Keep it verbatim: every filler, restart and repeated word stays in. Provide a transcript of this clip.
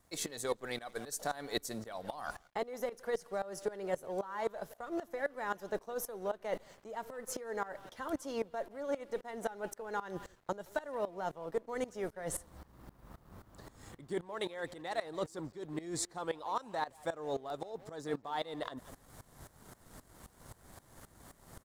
is opening up, and this time it's in Del Mar. And News eight's Chris Groh is joining us live from the fairgrounds with a closer look at the efforts here in our county, but really it depends on what's going on on the federal level. Good morning to you, Chris. Good morning, Eric and Netta, and look, some good news coming on that federal level. President Biden